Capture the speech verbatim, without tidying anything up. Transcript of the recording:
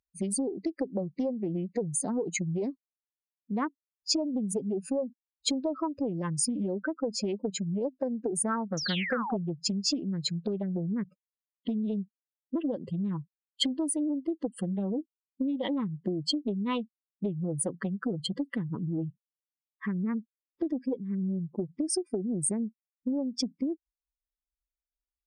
ví dụ tích cực đầu tiên về lý tưởng xã hội chủ nghĩa. Đáp, trên bình diện địa phương, chúng tôi không thể làm suy yếu các cơ chế của chủ nghĩa tân tự do và cán cân quyền lực chính trị mà chúng tôi đang đối mặt. Tuy nhiên, bất luận thế nào, chúng tôi sẽ luôn tiếp tục phấn đấu, như đã làm từ trước đến nay, để mở rộng cánh cửa cho tất cả mọi người. Hàng năm, tôi thực hiện hàng nghìn cuộc tiếp xúc với người dân, luôn trực tiếp